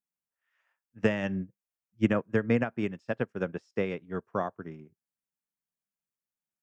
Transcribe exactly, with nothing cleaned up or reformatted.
then, you know, there may not be an incentive for them to stay at your property